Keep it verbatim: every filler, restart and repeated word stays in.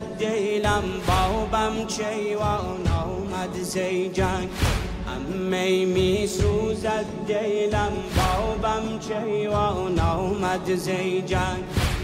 دیلم بابم چیوان آمد زی جنگ امی می سوزد دیلم بابم چیوان آمد زی جنگ